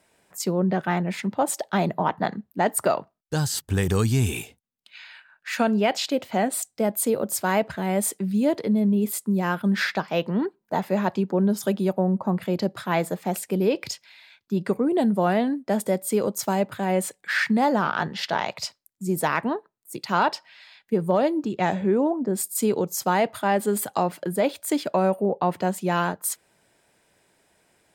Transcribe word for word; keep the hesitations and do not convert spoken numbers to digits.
der Rheinischen Post einordnen. Let's go. Das Plädoyer. Schon jetzt steht fest, der C O zwei Preis wird in den nächsten Jahren steigen. Dafür hat die Bundesregierung konkrete Preise festgelegt. Die Grünen wollen, dass der C O zwei Preis schneller ansteigt. Sie sagen, Zitat, wir wollen die Erhöhung des C O zwei Preises auf sechzig Euro auf das Jahr